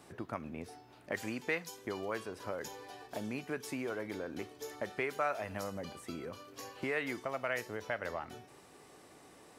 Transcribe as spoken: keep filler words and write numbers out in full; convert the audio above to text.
to companies. At REPAY, your voice is heard. I meet with C E O regularly. At PayPal, I never met the C E O. Here you collaborate with everyone.